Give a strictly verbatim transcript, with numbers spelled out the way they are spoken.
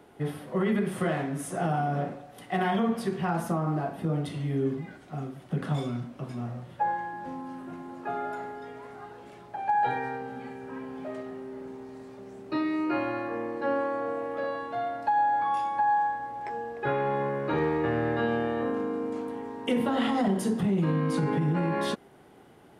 if, or even friends. Uh, and I hope to pass on that feeling to you of the color of love. If I had to paint a picture